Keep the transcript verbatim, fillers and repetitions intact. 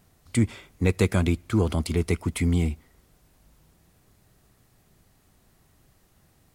Tu n'étais qu'un des tours dont il était coutumier.